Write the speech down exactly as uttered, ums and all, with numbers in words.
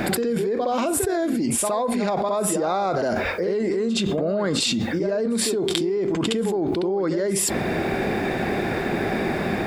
tv barra save. Salve, rapaziada, endpoint, e aí não sei o que, porque voltou, e aí...